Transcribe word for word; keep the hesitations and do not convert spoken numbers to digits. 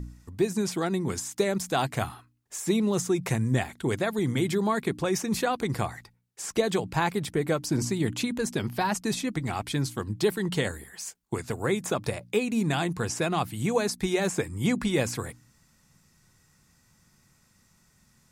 Business running with Stamps dot com. Seamlessly connect with every major marketplace and shopping cart. Schedule package pickups and see your cheapest and fastest shipping options from different carriers. With rates up to eighty-nine percent off U S P S and U P S rates.